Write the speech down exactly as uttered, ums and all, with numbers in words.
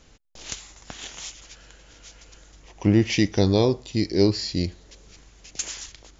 включи канал ти эл си